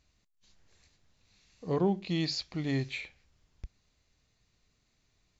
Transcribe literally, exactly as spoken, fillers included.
руки из плеч